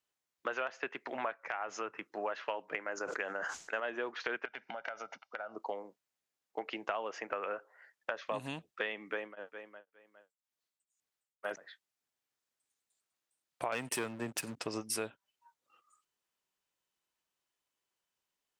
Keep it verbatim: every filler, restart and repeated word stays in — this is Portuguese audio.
Mas eu acho que ter tipo uma casa, tipo, acho que vale bem mais a pena. Não é mais, eu gostaria de ter tipo uma casa tipo grande com, com quintal, assim, tá, acho que vale uhum. bem, bem, bem, bem, bem, bem mais. mais. Pá, entendo, entendo o que estás a dizer.